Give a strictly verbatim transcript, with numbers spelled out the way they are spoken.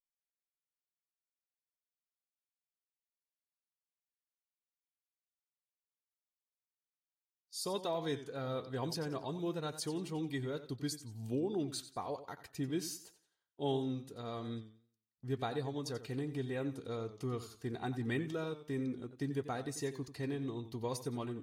So David, äh, wir haben es ja in der Anmoderation schon gehört, du bist Wohnungsbauaktivist und ähm, wir beide haben uns ja kennengelernt äh, durch den Andi Mendler, den, den wir beide sehr gut kennen und du warst ja mal in